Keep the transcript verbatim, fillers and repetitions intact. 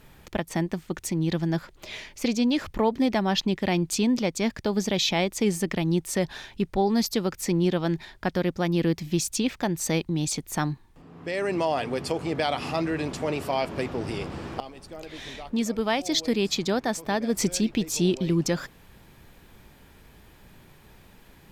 процентов вакцинированных. Среди них пробный домашний карантин для тех, кто возвращается из-за границы и полностью вакцинирован, который планируют ввести в конце месяца. Не забывайте, что речь идет о ста двадцати пяти людях.